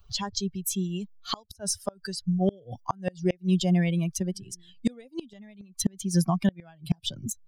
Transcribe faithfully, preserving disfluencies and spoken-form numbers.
ChatGPT helps us focus more on those revenue generating activities. Mm. Your revenue generating activities is not going to be writing captions.